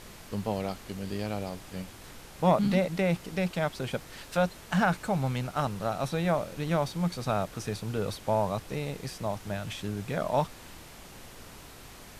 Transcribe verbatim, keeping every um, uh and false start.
de bara ackumulerar allting. Bra, mm. det, det, det kan jag absolut köpa. För att här kommer min andra, alltså jag, jag som också så här, precis som du har sparat i, i snart mer än tjugo år.